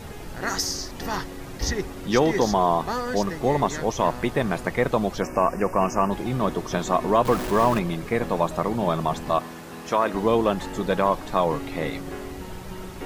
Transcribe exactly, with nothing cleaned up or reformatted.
Joutomaa on kolmas osa pitemmästä kertomuksesta, joka on saanut innoituksensa Robert Browningin kertovasta runoelmasta Childe Roland to the Dark Tower Came.